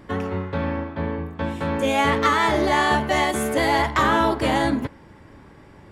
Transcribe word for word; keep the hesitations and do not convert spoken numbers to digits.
Der allerbeste Augenblick.